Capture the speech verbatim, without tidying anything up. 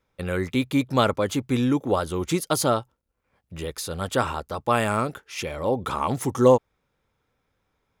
Penalty kick मारपाची पिल्लूक वाजोवचीच आसा. जॅक्सनाच्या हातापांयांक शेळो घाम फुटलो.